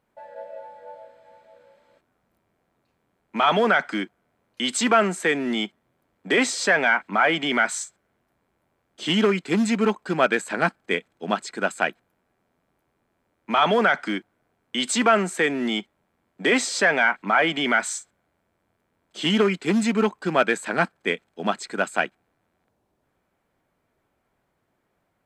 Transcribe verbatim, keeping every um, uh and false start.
まもなくいちばん線に列車が参ります。黄色い点字ブロックまで下がってお待ちください。まもなくいちばん線に列車が参ります。黄色い点字ブロックまで下がってお待ちください。